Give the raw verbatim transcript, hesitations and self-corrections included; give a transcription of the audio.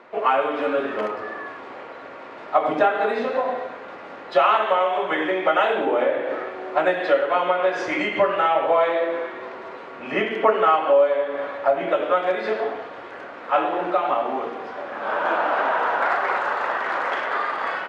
આયોજન જ નહોતું. આ વિચાર કરી શકો, ચાર માળનું બિલ્ડિંગ બનાવ્યું હોય અને ચડવા માટે સીડી પણ ના હોય, લિફ્ટ પણ ના હોય. આવી કલ્પના કરી શકો? આ લોકોનું કામ આવું હતું.